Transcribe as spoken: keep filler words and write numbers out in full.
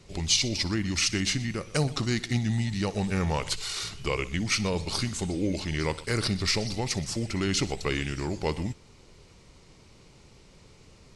Op een Source Radio Station die daar elke week in de media on air maakt. Daar het nieuws na het begin van de oorlog in Irak erg interessant was om voor te lezen wat wij in Europa doen.